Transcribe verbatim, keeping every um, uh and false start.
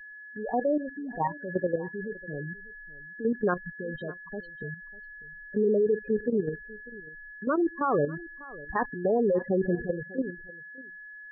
The other, looking back over the ones he had come, seemed not to hear Jed's question, and the native continued. "Monty Collins, Captain Man may come from Tennessee.